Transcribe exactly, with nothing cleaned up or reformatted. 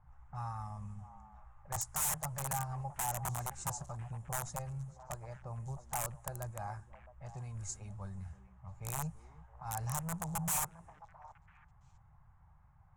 um, restart ang kailangan mo para bumalik siya sa pagiging frozen. Pag itong boot out talaga, ito na yung disable niya. Okay? Uh, lahat ng pagbaback